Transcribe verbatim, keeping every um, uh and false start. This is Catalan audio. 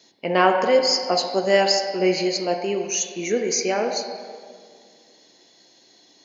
En altres, els poders legislatius i judicials